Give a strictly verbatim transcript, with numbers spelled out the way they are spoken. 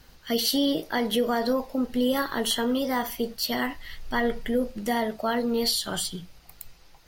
Així, el jugador complia el somni de fitxar pel club del qual n'és soci.